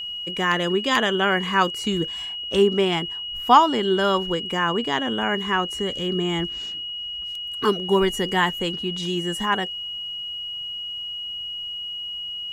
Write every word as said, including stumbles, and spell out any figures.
God, and we got to learn how to, amen, fall in love with God. We got to learn how to, amen, um, glory to God, thank you, Jesus, how to